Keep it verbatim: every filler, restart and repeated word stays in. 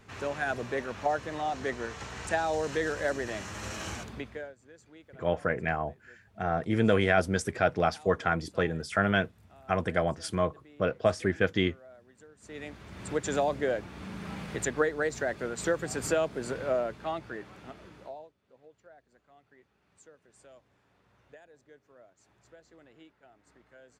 They'll have a bigger parking lot, bigger tower, bigger everything. Because this week golf right now, uh, even though he has missed the cut the last four times he's played in this tournament, I don't think I want the smoke. But at plus three fifty, reserve seating, which is all good. It's a great racetrack. The surface itself is uh, concrete. All the whole track is a concrete surface, so that is good for us, especially when the heat comes, because